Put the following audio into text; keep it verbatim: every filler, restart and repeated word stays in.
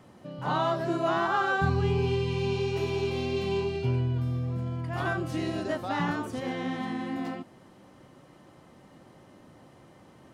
All who are weak, come to the fountain.